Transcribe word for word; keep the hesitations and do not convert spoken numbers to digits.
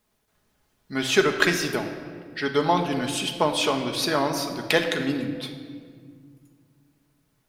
Monsieur le président, je demande une suspension de séance de quelques minutes.